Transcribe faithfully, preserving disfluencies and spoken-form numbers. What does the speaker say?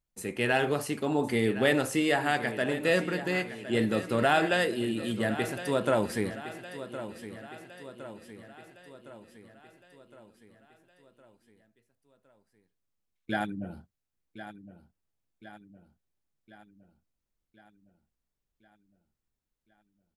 Pensé que era algo así como que, bueno, sí, ajá, acá está el intérprete y el doctor habla y, y ya empiezas tú a traducir. Claro, claro, claro, claro, claro, claro.